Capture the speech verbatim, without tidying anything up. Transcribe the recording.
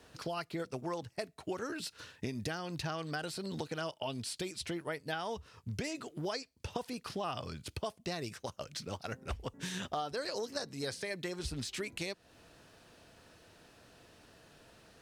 Clock here at the World Headquarters in downtown Madison, looking out on State Street right now. Big white puffy clouds, Puff Daddy clouds. No, I don't know. Uh, there, look at that, the uh, Sam Davidson Street Camp.